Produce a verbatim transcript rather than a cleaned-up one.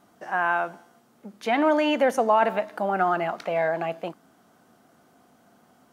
Uh, generally, there's a lot of it going on out there, and I think